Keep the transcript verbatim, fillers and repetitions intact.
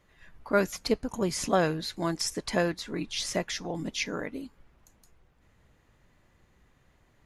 Growth typically slows once the toads reach sexual maturity.